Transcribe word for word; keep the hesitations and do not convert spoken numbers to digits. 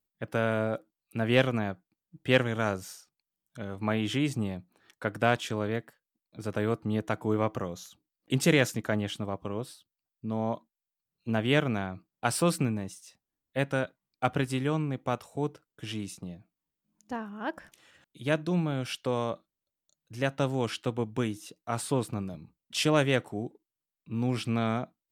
Это, наверное, первый раз э, в моей жизни, когда человек задает мне такой вопрос. Интересный, конечно, вопрос, но, наверное, осознанность — это определенный подход к жизни. Так. Я думаю, что для того, чтобы быть осознанным, человеку нужно